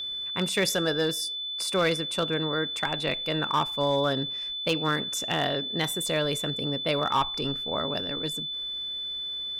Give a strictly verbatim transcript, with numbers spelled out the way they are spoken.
I'm sure some of those stories of children were tragic and awful, and they weren't uh, necessarily something that they were opting for, whether it was